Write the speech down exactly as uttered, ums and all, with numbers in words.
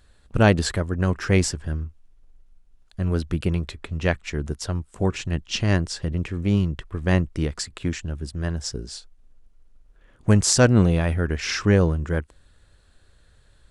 But I discovered no trace of him, and was beginning to conjecture that some fortunate chance had intervened to prevent the execution of his menaces, when suddenly I heard a shrill and dreadful